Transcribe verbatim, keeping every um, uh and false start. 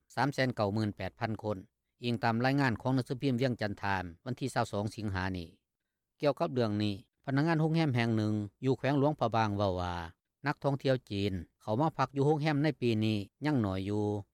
สามแสนเก้าหมื่นแปดพัน คนอิงตามรายงานของหนังสือพิมพ์เวียงจันทน์ไทม์วันที่ยี่สิบสองสิงหาคมนี้เกี่ยวกับเรื่องนี้พนักงานโรงแรมแห่งหนึ่งอยู่แขวงหลวงพระบางเว้าว่านักท่องเที่ยวจีนเข้ามาพักอยู่โรงแรมในปีนี้ยังน้อยอยู่